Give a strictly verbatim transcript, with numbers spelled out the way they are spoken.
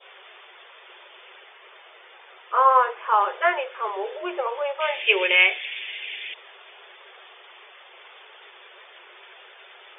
哦，炒，那你炒蘑菇为什么会放酒嘞？